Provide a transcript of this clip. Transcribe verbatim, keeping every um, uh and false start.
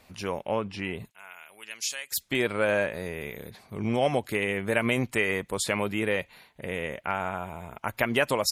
Oggi uh, William Shakespeare, eh, un uomo che veramente possiamo dire eh, ha, ha cambiato la